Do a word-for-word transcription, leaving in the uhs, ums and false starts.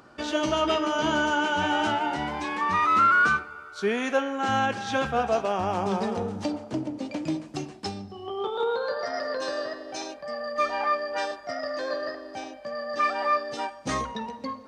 C'est dans la Jababa.